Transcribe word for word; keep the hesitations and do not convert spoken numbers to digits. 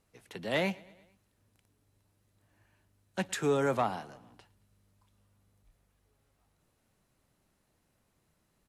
If today, a tour of Ireland.